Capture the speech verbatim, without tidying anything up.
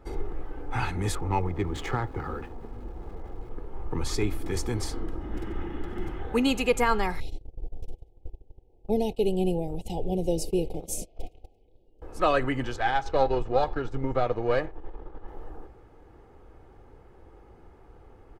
I miss when all we did was track the herd. From a safe distance. We need to get down there. We're not getting anywhere without one of those vehicles. It's not like we can just ask all those walkers to move out of the way.